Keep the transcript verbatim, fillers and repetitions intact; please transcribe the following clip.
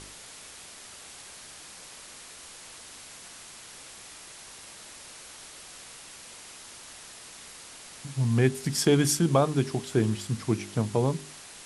Matrix serisi ben de çok sevmiştim çocukken falan.